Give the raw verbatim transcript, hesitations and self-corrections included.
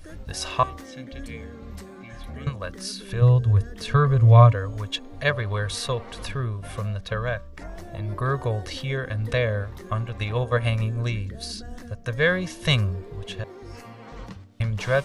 this hot scented air, these runlets filled with turbid water which everywhere soaked through from the Terek, and gurgled here and there under the overhanging leaves, that the very thing which had become dreadful